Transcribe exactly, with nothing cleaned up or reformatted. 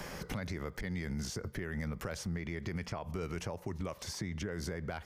plenty of opinions appearing in the press and media. Dimitar Berbatov would love to see Jose back